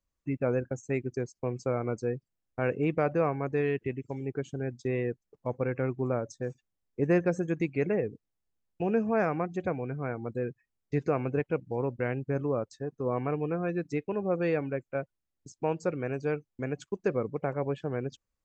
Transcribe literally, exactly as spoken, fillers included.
যদি তাদের কাছ থেকে কিছু স্পন্সর আনা যায়। আর এই বাদেও আমাদের টেলিকমিউনিকেশনের যে অপারেটর গুলো আছে, এদের কাছে যদি গেলে মনে হয়, আমার যেটা মনে হয়, আমাদের যেহেতু আমাদের একটা বড় ব্র্যান্ড ভ্যালু আছে, তো আমার মনে হয় যে যে কোনো ভাবেই আমরা একটা স্পন্সর ম্যানেজার ম্যানেজ করতে পারবো, টাকা পয়সা ম্যানেজ